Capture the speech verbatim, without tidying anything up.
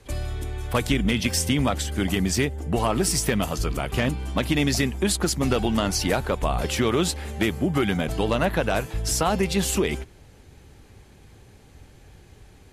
Fakir Magic Steamwax süpürgemizi buharlı sisteme hazırlarken makinemizin üst kısmında bulunan siyah kapağı açıyoruz ve bu bölüme dolana kadar sadece su ekliyoruz.